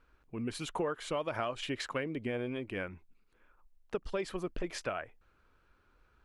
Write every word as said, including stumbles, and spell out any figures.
When Missus Cork saw the house, she exclaimed again and again, "The place was a pigsty."